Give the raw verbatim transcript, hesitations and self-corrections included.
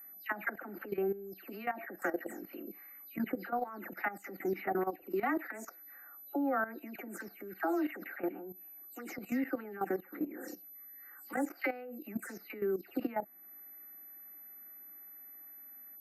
after completing pediatric residency. You could go on to practice in general pediatrics, or you can pursue fellowship training, which is usually another three years. Let's say you pursue pediatric